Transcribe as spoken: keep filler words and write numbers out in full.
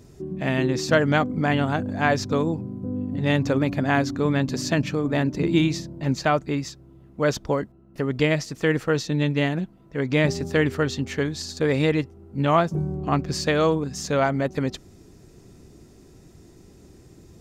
And it started Mount Emanuel High School, and then to Lincoln High School, and then to Central, then to East and Southeast, Westport. They were gassed at thirty-first in Indiana. They were gassed at thirty-first in Truce. So they headed north on Paseo, so I met them at